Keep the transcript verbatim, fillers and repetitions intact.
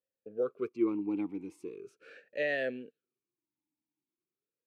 work with you on whatever this is. And